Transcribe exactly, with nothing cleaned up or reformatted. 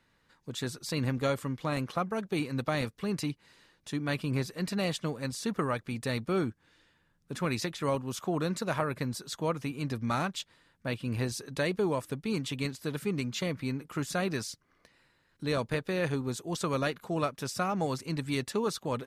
which has seen him go from playing club rugby in the Bay of Plenty to making his international and Super Rugby debut. The twenty-six-year-old was called into the Hurricanes squad at the end of March, making his debut off the bench against the defending champion Crusaders. Leo Pepe, who was also a late call-up to Samoa's end-of-year tour squad